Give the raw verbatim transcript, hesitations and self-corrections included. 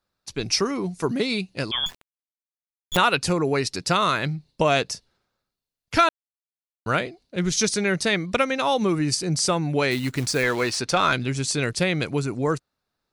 It's been true for me. At least. Not a total waste of time, but kind of, right? It was just an entertainment. But I mean, all movies in some way you can say are a waste of time. They're just entertainment. Was it worth